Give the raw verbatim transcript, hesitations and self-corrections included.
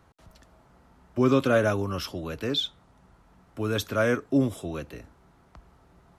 ¿Puedo traer algunos juguetes? Puedes traer un juguete.